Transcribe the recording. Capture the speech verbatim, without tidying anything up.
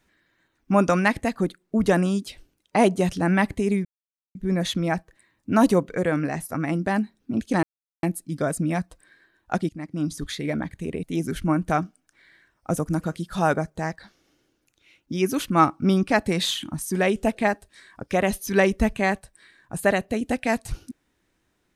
Mondom nektek, hogy ugyanígy egyetlen megtérő bűnös miatt nagyobb öröm lesz a mennyben, mint kilenc igaz miatt, akiknek nincs szüksége megtérét. Jézus mondta azoknak, akik hallgatták. Jézus ma minket és a szüleiteket, a keresztszüleiteket, a szeretteiteket